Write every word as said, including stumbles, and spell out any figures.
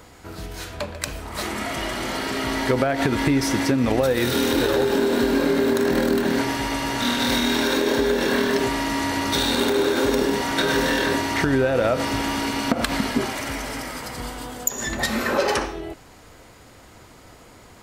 Go back to the piece that's in the lathe still. True that up.